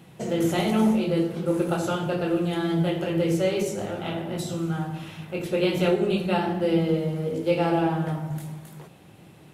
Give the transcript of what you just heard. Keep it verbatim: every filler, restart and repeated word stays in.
Del Seno y de lo que pasó en Cataluña en el treinta y seis, eh, es una experiencia única de llegar a